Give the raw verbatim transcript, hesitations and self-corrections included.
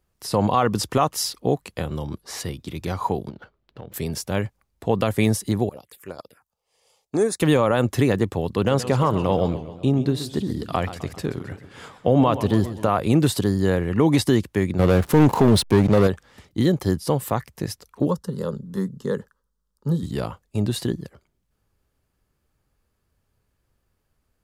som arbetsplats och en om segregation. De finns där. Poddar finns i vårat flöde. Nu ska vi göra en tredje podd och den ska handla om industriarkitektur. Om att rita industrier, logistikbyggnader, funktionsbyggnader i en tid som faktiskt återigen bygger nya industrier.